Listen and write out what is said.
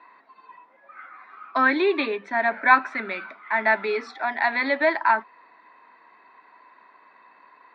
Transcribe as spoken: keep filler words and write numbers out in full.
Early dates are approximate and are based on available archaeological